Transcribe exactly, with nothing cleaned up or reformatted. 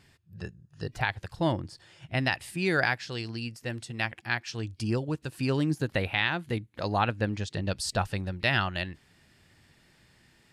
the the Attack of the Clones, and that fear actually leads them to not actually deal with the feelings that they have. They a lot of them just end up stuffing them down, and